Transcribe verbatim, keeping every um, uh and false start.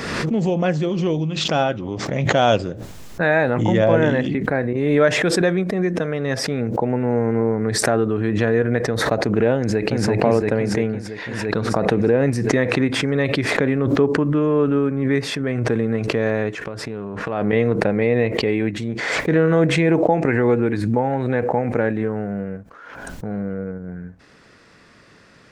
eu não vou mais ver o jogo no estádio, vou ficar em casa. É, não acompanha, aí... né? Fica ali. Eu acho que você deve entender também, né? Assim, como no, no, no estado do Rio de Janeiro, né? Tem uns quatro grandes, aqui em São Paulo aqui, também aqui, tem, aqui, aqui, tem uns quatro aqui, grandes, aqui, e tem aquele time, né? Que fica ali no topo do, do investimento ali, né? Que é, tipo assim, o Flamengo também, né? Que aí o dinheiro... Querendo ou não, o dinheiro compra jogadores bons, né? Compra ali um... um...